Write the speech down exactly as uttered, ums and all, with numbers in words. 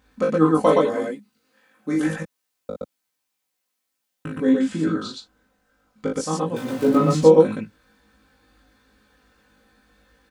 But you're quite right. We've had great fears, but some of them have been unspoken.